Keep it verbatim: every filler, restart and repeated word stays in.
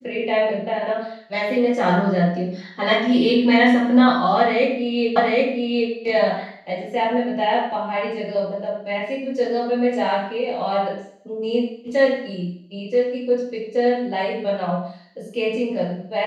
Free time मिलता है ना, वैसे ही मैं चालू हो जाती हूँ। हालांकि एक मेरा सपना और है कि और है कि अ, जैसे आपने बताया पहाड़ी जगह, मतलब वैसी कुछ जगह पे मैं जाके और नेचर की नेचर की कुछ पिक्चर लाइव बनाऊं, स्केचिंग करूं।